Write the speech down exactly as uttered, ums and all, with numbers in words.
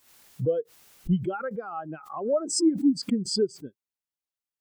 But he got a guy. Now, I want to see if he's consistent.